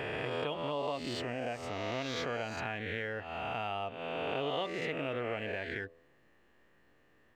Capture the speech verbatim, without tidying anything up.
I don't know about these running backs. I'm running short on time here. Uh, I would love to take another running back here.